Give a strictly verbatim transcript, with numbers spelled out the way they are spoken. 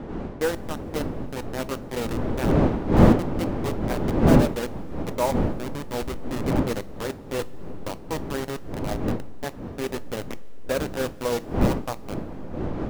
very conscientious to never feel discounted. It's all moving over to get a great fit from foot breathers and I can concentrate it to better airflow.